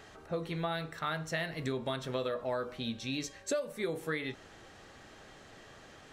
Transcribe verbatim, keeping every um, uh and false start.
Pokemon content. I do a bunch of other R P Gs, so feel free to